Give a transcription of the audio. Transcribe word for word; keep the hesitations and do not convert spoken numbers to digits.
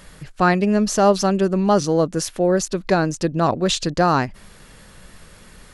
finding themselves under the muzzle of this forest of guns, did not wish to die.